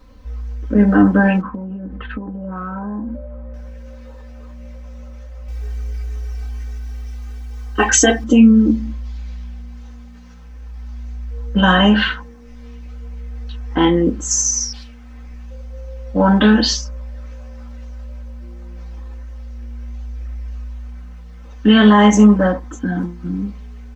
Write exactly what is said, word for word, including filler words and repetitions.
Remembering who you truly are. Accepting life and its wonders. Realizing that um,